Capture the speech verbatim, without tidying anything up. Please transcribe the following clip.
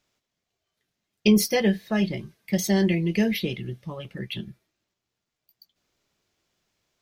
Instead of fighting, Cassander negotiated with Polyperchon.